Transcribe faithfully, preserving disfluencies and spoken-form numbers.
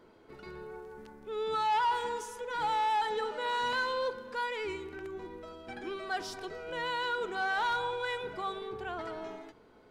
Estranho meu carinho, mas tu meu não encontrar.